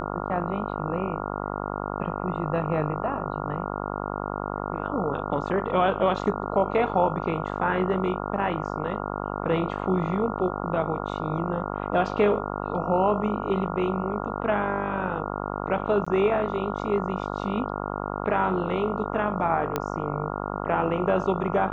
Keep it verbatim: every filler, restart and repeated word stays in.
Porque a gente lê para fugir da realidade, né? Não, com certeza. Eu, eu acho que qualquer hobby que a gente faz é meio que pra isso, né? Pra gente fugir um pouco da rotina. Eu acho que é, o hobby, ele vem muito pra, pra fazer a gente existir para além do trabalho, assim, para além das obrigações